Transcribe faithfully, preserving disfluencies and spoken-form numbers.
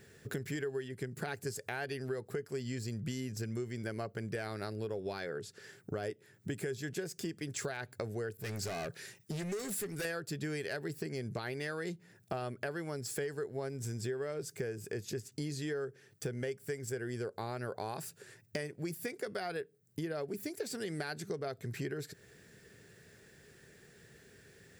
computer where you can practice adding real quickly using beads and moving them up and down on little wires, right? Because you're just keeping track of where things are. You move from there to doing everything in binary, um, everyone's favorite ones and zeros, because it's just easier to make things that are either on or off. And we think about it, you know, we think there's something magical about computers.